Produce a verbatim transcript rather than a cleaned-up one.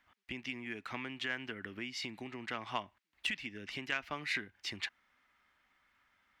并订阅 Common Gender 的微信公众账号，具体的添加方式请查。